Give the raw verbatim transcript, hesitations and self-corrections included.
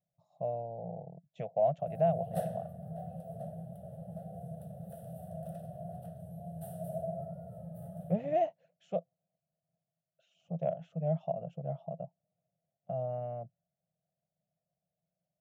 后韭黄炒鸡蛋我很喜欢。喂喂喂，说说点说点好的，说点好的。嗯、呃，